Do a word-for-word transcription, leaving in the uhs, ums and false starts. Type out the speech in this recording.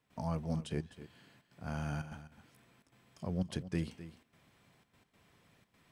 I wanted uh, I wanted the